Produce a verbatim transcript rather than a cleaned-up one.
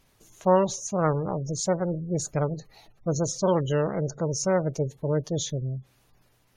fourth son of the seventh Viscount, was a soldier and Conservative politician.